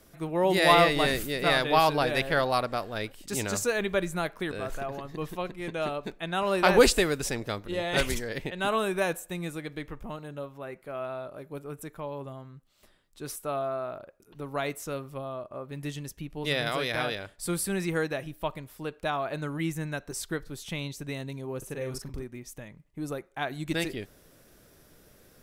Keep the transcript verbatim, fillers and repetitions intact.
The World yeah, Wildlife yeah, yeah, yeah, yeah, wildlife. Yeah, they yeah. care a lot about like just, you know. Just so anybody's not clear about that one, but fucking uh, and not only that, I wish they were the same company. Yeah, that'd be great. And not only that, Sting is like a big proponent of like uh like what what's it called um. just uh the rights of uh of indigenous peoples. Yeah, and oh like yeah, hell yeah. So as soon as he heard that, he fucking flipped out, and the reason that the script was changed to the ending it was today was completely Sting. He was like, uh, "You get Thank to." you.